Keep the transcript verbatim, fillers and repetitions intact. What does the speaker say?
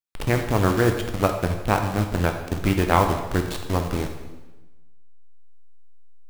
camped on a ridge to let them fatten up enough to beat it out of British Columbia.